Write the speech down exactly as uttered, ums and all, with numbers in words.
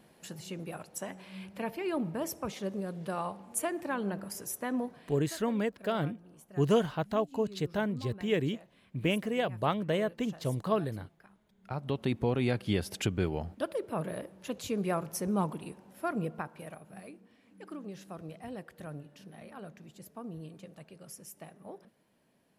przedsiębiorcę, trafiają bezpośrednio do centralnego systemu. Porishromet kan udhar hataw ko chetan jatiari bank reya bank dayating chomkaw lena. A do tej pory jak jest, czy było? Do tej pory przedsiębiorcy mogli w formie papierowej, jak również w formie elektronicznej, ale oczywiście z pominięciem takiego systemu,